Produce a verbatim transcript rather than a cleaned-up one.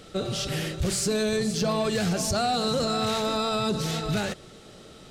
حسین جای حسن و